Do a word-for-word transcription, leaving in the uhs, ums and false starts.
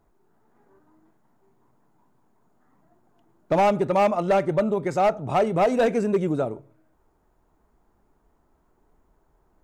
तमाम के तमाम अल्लाह के बंदों के साथ भाई भाई रह के जिंदगी गुजारो।